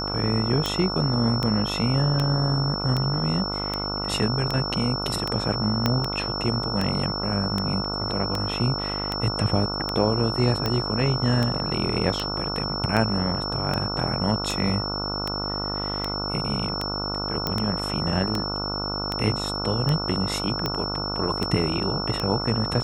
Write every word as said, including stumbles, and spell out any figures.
Pues yo sí, cuando conocí a, a mi novia, sí es verdad que quise pasar mucho tiempo con ella. En plan, en cuanto la conocí, estaba todos los días allí con ella, le veía súper temprano, estaba hasta la noche. Eh, pero coño, al final es todo en el principio, por, por, por lo que te digo, es algo que no estás